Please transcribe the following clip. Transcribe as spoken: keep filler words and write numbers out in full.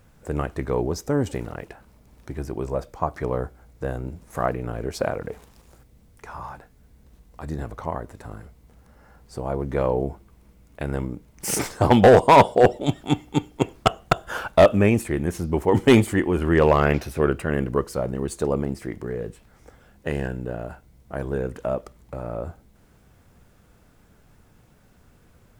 The night to go was Thursday night, because it was less popular than Friday night or Saturday. God, I didn't have a car at the time. So I would go and then stumble home up Main Street. And this is before Main Street was realigned to sort of turn into Brookside, and there was still a Main Street bridge. And uh, I lived up uh,